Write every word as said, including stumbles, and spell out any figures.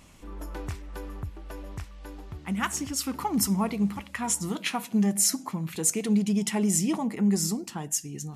Ein herzliches Willkommen zum heutigen Podcast Wirtschaften der Zukunft. Es geht um die Digitalisierung im Gesundheitswesen.